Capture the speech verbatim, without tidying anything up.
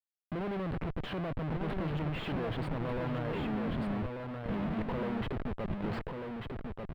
No nie mam takiej potrzeby, tam po prostu rzeczywiście wiesz, jest nawalone i wiesz, jest nawalone i kolejny sztuk nie padł, jest kolejny sztuk nie padł.